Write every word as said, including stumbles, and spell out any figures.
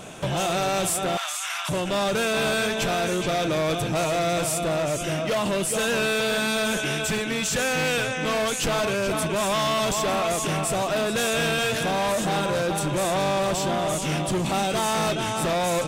هستم، خمار کربلات هستم یا حسین، چی میشه نوکرت باشم، سائل خواهرت باشم، تو حرم